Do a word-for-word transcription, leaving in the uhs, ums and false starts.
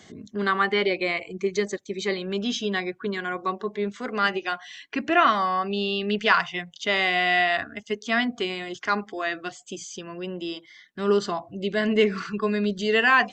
una materia che è intelligenza artificiale in medicina, che quindi è una roba un po' più informatica, che però mi, mi piace, cioè effettivamente il campo è vastissimo, quindi non lo so, dipende come mi girerà.